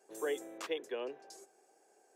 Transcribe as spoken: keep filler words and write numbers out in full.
spray paint gun.